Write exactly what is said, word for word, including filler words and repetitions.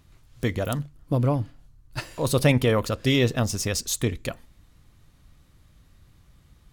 bygga den. Vad bra. Och så tänker jag också att det är N C C:s styrka.